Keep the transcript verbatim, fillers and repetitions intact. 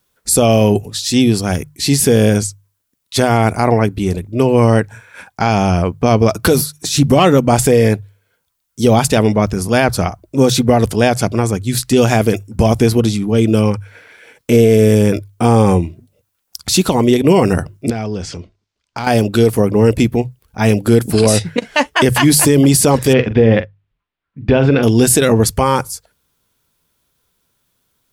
So she was like, she says, John, I don't like being ignored, uh, blah, blah. Because she brought it up by saying, yo, I still haven't bought this laptop. Well, she brought up the laptop, and I was like, you still haven't bought this? What are you waiting on? And um, she called me ignoring her. Now, listen, I am good for ignoring people. I am good for if you send me something that doesn't elicit a response,